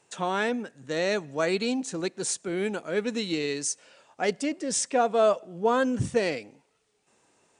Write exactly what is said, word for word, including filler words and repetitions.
time there waiting to lick the spoon over the years, I did discover one thing.